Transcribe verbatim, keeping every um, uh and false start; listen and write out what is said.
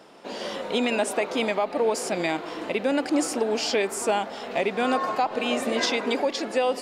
Именно с такими вопросами ребенок не слушается, ребенок капризничает, не хочет делать